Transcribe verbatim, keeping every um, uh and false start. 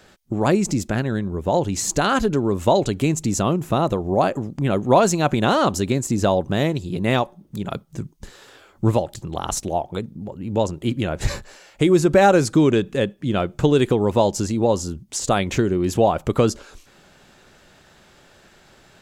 raised his banner in revolt. He started a revolt against his own father, right, you know, rising up in arms against his old man here. Now, you know, the revolt didn't last long. It, he wasn't, you know, he was about as good at, at, you know, political revolts as he was staying true to his wife, because